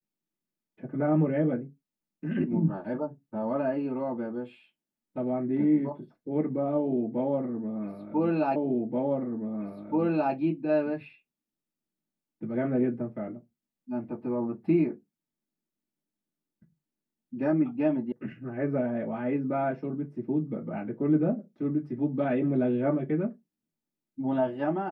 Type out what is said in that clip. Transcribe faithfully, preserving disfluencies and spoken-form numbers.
شكلها مرعبة دي. مرعبة ده ولا أي رعب يا باشا. طبعا دي كانت تحفة. سبور بقى وباور ما السبور العجيب. وباور السبور ما العجيب ده يا باشا. تبقى جامدة جدا فعلا. ده أنت بتبقى بتطير. جامد جامد يعني. عايز وعايز بقى شوربة سي فود بقى بعد كل ده، شوربة سي فود بقى ايه ملغمة كده. ملغمة